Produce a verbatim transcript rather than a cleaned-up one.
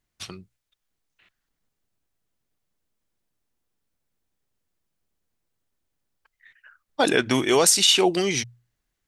Olha, do- eu assisti alguns.